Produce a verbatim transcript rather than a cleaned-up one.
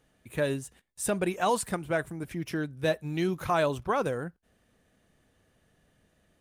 because somebody else comes back from the future that knew Kyle's brother.